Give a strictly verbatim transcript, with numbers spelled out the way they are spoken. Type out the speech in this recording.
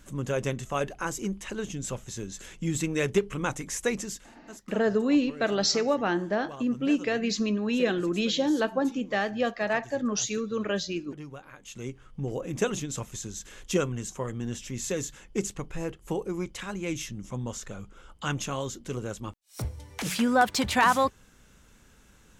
Reduir, per la seva banda, implica disminuir en l'origen, la quantitat i el caràcter nociu d'un residu. Germany's foreign ministry says it's prepared for a retaliation from Moscow. I'm Charles de Ledesma. If you love to travel,